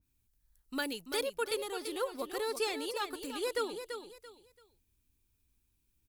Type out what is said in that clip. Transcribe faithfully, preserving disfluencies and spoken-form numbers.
మనిద్దరి పుట్టినరోజులు ఒకరోజే అని నాకు తెలియదు.